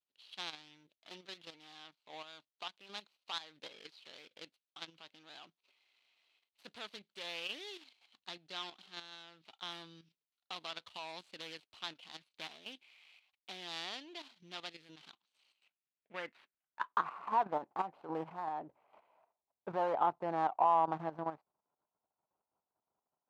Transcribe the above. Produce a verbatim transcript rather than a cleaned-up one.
shined in Virginia for fucking like five days straight. It's unfucking real. It's a perfect day. I don't have um a lot of calls. Today is podcast day. And nobody's in the house. Which I haven't actually had very often at all. My husband works